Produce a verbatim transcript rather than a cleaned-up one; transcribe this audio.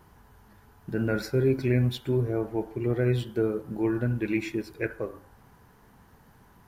The nursery claims to have popularized the "Golden Delicious" apple.